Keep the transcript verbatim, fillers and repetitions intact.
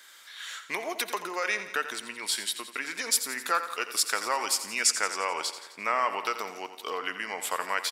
Ну вот и поговорим, как изменился институт президентства и как это сказалось, не сказалось на вот этом вот любимом формате